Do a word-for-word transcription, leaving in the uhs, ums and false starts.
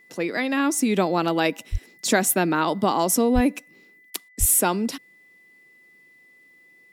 plate right now. So you don't want to like stress them out, but also like sometimes